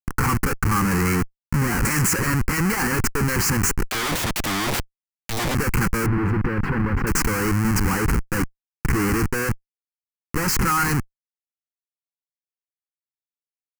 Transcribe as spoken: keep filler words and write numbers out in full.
puppet comedy. Yeah, and, and, and yeah, it's been there since the David Kemper, who's a dancer in West Side Story, and his wife, like, created the restaurant.